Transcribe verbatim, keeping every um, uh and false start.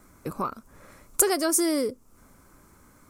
话，这个就是